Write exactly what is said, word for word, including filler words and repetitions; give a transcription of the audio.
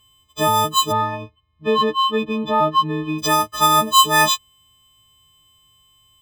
Dog Slide. Visit sleeping dogs movie dot com slash